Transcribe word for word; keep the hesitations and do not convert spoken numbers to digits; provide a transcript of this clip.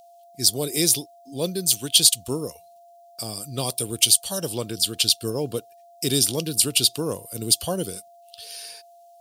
is what is London's richest borough. Uh, not the richest part of London's richest borough, but it is London's richest borough, and it was part of it.